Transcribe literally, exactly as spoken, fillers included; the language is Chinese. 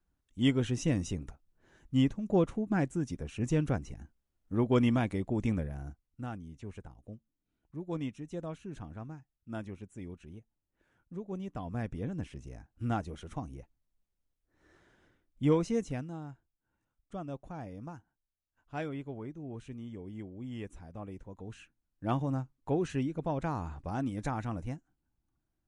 一个是线性的，你通过出卖自己的时间赚钱。如果你卖给固定的人，那你就是打工；如果你直接到市场上卖，那就是自由职业；如果你倒卖别人的时间，那就是创业。有些钱呢，赚得快慢，还有一个维度是你有意无意踩到了一坨狗屎，然后呢，狗屎一个爆炸，把你炸上了天。